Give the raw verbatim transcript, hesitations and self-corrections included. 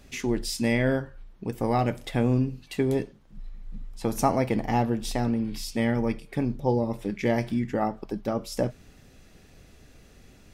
short snare with a lot of tone to it. So it's not like an average sounding snare, like you couldn't pull off a Jack U drop with a dubstep.